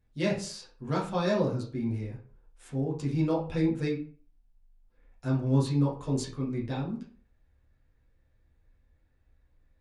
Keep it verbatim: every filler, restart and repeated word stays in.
Yes, Raphael has been here, for did he not paint the... And was he not consequently damned?